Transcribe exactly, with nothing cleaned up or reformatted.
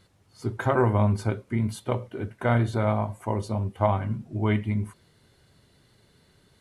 The caravans had been stopped at Geizar for some time, waiting for